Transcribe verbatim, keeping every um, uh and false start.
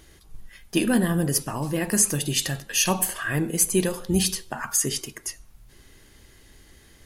Die Übernahme des Bauwerkes durch die Stadt Schopfheim ist jedoch nicht beabsichtigt.